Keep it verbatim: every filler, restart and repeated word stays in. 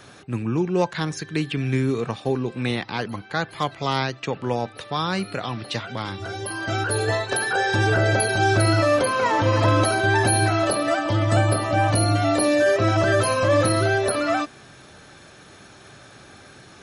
หนุ่งลูกลัวคังสึกได้จุมนือระโหลูกเนอายบังการพาพลายจบหลอบทวายประองจากบาง